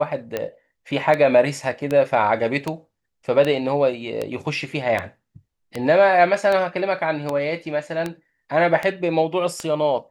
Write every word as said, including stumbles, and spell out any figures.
واحد في حاجه مارسها كده فعجبته، فبدأ ان هو ي- يخش فيها يعني. انما مثلا هكلمك عن هواياتي مثلا، انا بحب موضوع الصيانات.